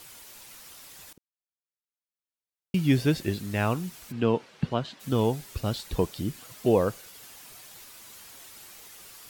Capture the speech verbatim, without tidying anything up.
He uses is noun no plus no plus toki or